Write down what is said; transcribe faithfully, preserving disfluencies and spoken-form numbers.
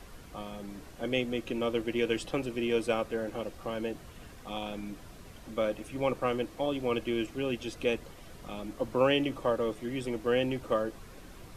Um, I may make another video. There's tons of videos out there on how to prime it. Um, but if you want to prime it, all you want to do is really just get um, a brand new card. Or if you're using a brand new card,